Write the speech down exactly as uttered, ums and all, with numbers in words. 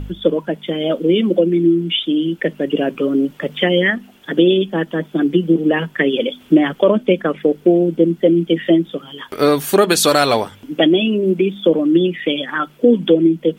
soro kacaya o ye mɔgɔ minnu si kasagira dɔɔni kacaya a bɛ ka taa san bi duuru la ka yɛlɛ mais a kɔrɔ tɛ k'a fɔ ko denmisɛnnin tɛ fɛn sɔrɔ a la. Fura bɛ sɔrɔ a la wa? Bana in bɛ sɔrɔ min fɛ a ko dɔɔni tɛ